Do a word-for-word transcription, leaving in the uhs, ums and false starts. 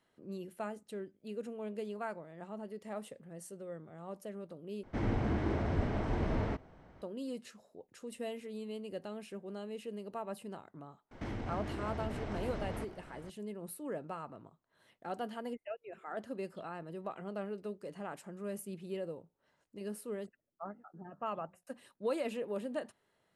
你发就是一个中国人跟一个外国人，然后他就他要选出来四对嘛，然后再说董力。董力出出圈是因为那个当时湖南卫视那个《爸爸去哪儿》嘛，然后他当时没有带自己的孩子，是那种素人爸爸嘛，然后但他那个小女孩特别可爱嘛，就网上当时都给他俩传出来 C P 了都，那个素人小女孩他爸爸，他我也是我是在